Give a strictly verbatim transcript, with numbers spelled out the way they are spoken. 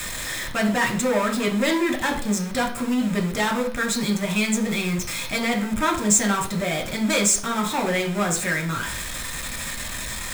By the back door, he had rendered up his duckweed bedabbled person into the hands of an aunt, and had been promptly sent off to bed, and this, on a holiday, was very mild.